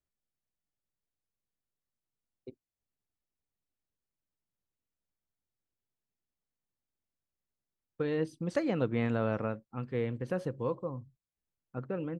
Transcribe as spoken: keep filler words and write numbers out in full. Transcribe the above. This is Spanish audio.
Pues me está yendo bien, la verdad, aunque empecé hace poco. Actualmente